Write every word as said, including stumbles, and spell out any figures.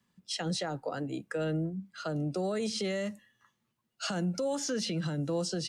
乡下管理跟很多一些很多事情很多事情